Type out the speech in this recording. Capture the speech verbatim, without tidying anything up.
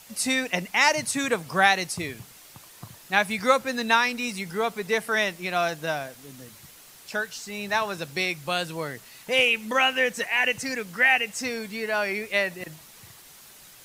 an attitude of gratitude. Now, if you grew up in the nineties, you grew up a different, you know, the, the church scene, that was a big buzzword. Hey, brother, it's an attitude of gratitude, you know, and, and